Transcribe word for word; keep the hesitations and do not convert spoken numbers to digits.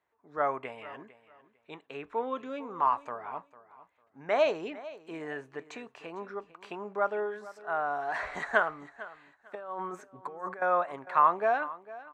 Rodan. In April, we're doing Mothra. May is the two King King Brothers uh, um, films, Gorgo and Conga.